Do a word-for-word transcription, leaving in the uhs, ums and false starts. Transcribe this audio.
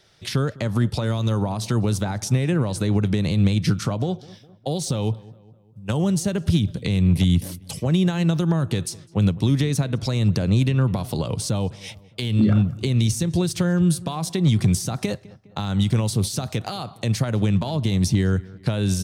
sure every player on their roster was vaccinated, or else they would have been in major trouble. Also, no one said a peep in the twenty-nine other markets when the Blue Jays had to play in Dunedin or Buffalo. So in yeah. in the simplest terms, Boston, you can suck it. Um, you can also suck it up and try to win ball games here, because